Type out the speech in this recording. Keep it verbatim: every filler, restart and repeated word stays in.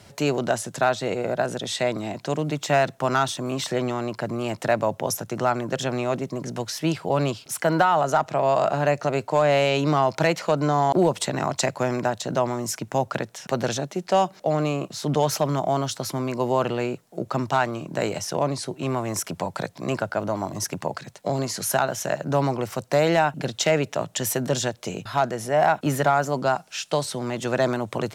da se traži razrješenje Turudića, jer po našem mišljenju on nikad nije trebao postati glavni državni odvjetnik zbog svih onih skandala, zapravo rekla bi, koje je imao prethodno. Uopće ne očekujem da će Domovinski pokret podržati to. Oni su doslovno ono što smo mi govorili u kampanji da jesu. Oni su imovinski pokret, nikakav Domovinski pokret. Oni su sada se domogli fotelja, grčevito će se držati ha de zea iz razloga što su u međuvremenu politički